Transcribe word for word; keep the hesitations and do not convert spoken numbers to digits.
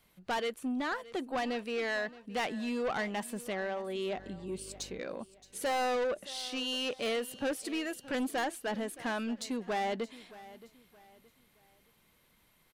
but it's not but the it's Guinevere, not the Guinevere that you are necessarily, necessarily used to. So she is supposed to be this princess that has come to wed